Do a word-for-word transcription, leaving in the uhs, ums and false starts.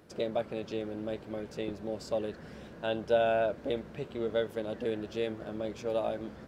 Getting back in the gym and making my routines more solid, and uh, being picky with everything I do in the gym, and make sure that I'm